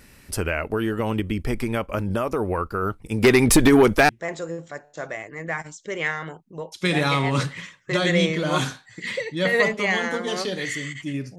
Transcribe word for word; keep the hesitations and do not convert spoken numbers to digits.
to that, where you're going to be picking up another worker and getting to do what that. Penso che faccia bene, dai, speriamo. Boh, speriamo. Dai, Nicla, mi ha fatto molto piacere sentirti.